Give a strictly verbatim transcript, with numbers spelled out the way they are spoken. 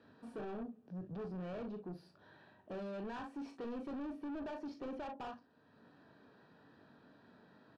dos médicos é, na assistência, no ensino da assistência ao parto.